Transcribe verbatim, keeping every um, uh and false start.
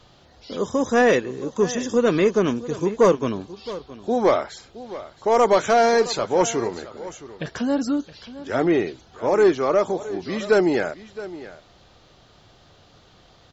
خو خیر، کوشش خودم میکنم که خوب کار کنم. خوب است. کار بخیر شبا شروع میکنم. اقدر زود؟ جمیل، کار اجاره خو خوبیش دمیاد.